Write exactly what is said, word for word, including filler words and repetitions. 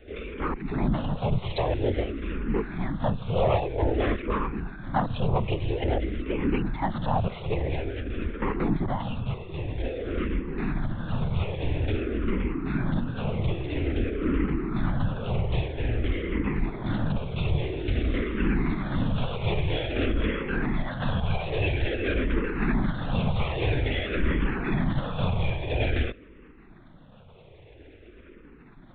Start living. That's what I learned that from. Our team will give you an outstanding test drive experience. I'm into that.